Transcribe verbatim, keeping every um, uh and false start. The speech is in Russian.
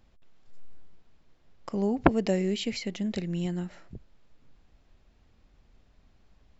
клуб выдающихся джентльменов